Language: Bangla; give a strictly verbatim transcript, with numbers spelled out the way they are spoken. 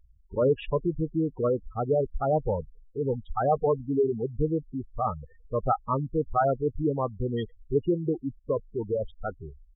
কয়েক শত থেকে কয়েক হাজার ছায়াপথ এবং ছায়াপথগুলোর মধ্যবর্তী স্থান তথা আন্তঃছায়াপথীয় মাধ্যমে প্রচণ্ড উত্তপ্ত গ্যাস থাকে।